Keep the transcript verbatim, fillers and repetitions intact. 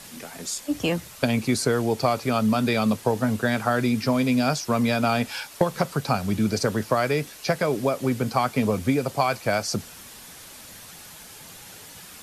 guys. Thank you. Thank you, sir. We'll talk to you on Monday on the program. Grant Hardy joining us, Ramya and I, for Cut for Time. We do this every Friday. Check out what we've been talking about via the podcast.